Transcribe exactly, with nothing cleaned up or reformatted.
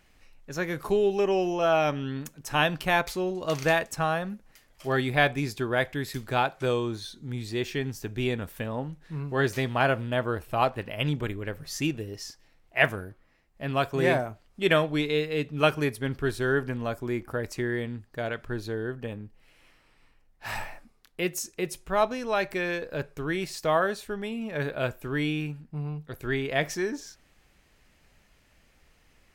It's like a cool little um, time capsule of that time where you had these directors who got those musicians to be in a film, mm-hmm. whereas they might have never thought that anybody would ever see this, ever. And luckily, yeah. you know, we it, it luckily it's been preserved, and luckily Criterion got it preserved, and it's it's probably like a, a three stars for me, a, a three mm-hmm. or three X's.